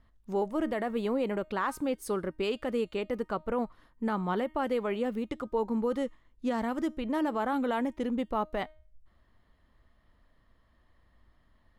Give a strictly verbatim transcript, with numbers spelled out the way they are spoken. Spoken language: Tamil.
ஒவ்வொரு தடவையும் என்னோட கிளாஸ்மேட்ஸ் சொல்ற பேய் கதைய கேட்டதுக்கு அப்புறம் நான் மலைப்பாதை வழியா வீட்டுக்கு போகும்போது யாராவது பின்னால வராங்களான்னு திரும்பி பாப்பேன்.